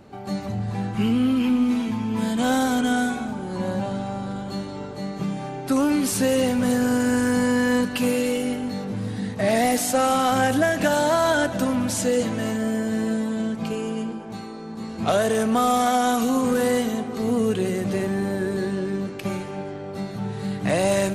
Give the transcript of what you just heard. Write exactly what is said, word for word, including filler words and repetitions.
तुमसे मिलके ऐसा लगा, तुमसे मिलके अरमां हुए पूरे दिल के।